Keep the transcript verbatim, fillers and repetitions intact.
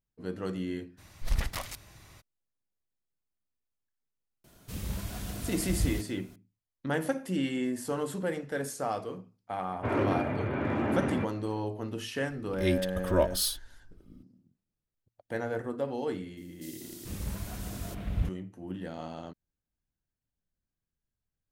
Vedrò di... Sì, sì, sì, sì. Ma infatti sono super interessato a provarlo. Infatti quando, quando scendo Eight e across. appena verrò da voi, giù in Puglia,